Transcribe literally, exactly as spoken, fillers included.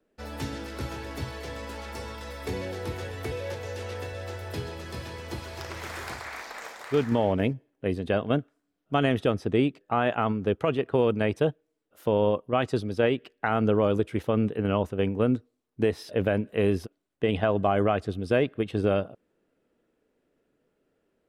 Good morning, ladies and gentlemen. My name is John Sadiq. I am the project coordinator for Writers' Mosaic and the Royal Literary Fund in the north of England. This event is being held by Writers' Mosaic, which is a